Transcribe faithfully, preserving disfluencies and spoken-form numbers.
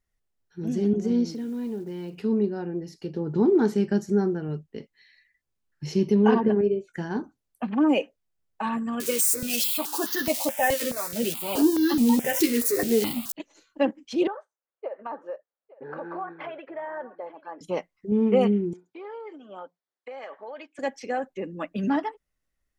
あのうん全然知うん。らないので興味があるんですけど、どんな生活なんだろうって教えてもらっあの、てもいいですか？はい。あのですね、一言で答えるのは無理で、うんうん、難しいですよね。うん、広くまず、あここは大陸だあ、みたいな感じで。うんで、うん。州によって法律が違うっていうのも未だに